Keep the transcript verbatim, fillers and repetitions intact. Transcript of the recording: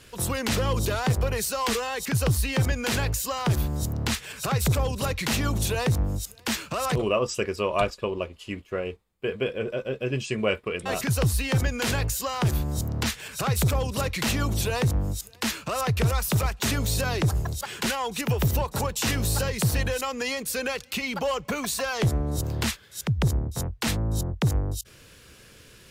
Swim pro dive, but it's alright, cause I'll see him in the next life. Ice cold like a cube tray. Like oh, that was sick as well. Ice cold like a cube tray. Bit, bit, a, a, an interesting way of putting that. Cause I'll see him in the next life. Ice cold like a cube tray. I like a ass fat you say. No, don't give a fuck what you say. Sitting on the internet keyboard pussy.